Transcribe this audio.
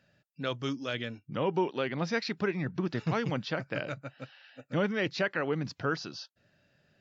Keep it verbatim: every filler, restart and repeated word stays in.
No bootlegging. No bootlegging. Unless you actually put it in your boot, they probably won't check that. The only thing they check are women's purses.